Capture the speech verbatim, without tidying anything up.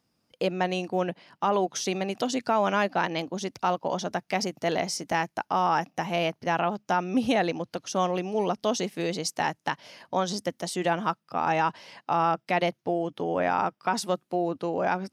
en mä niin kuin aluksi, meni tosi kauan aikaa ennen kuin sit alkoi osata käsittelee sitä, että a, että hei, että pitää rauhoittaa mieli, mutta kun se oli mulla tosi fyysistä, että on se sitten, että sydän hakkaa ja a, kädet puutuu ja kasvot puutuu ja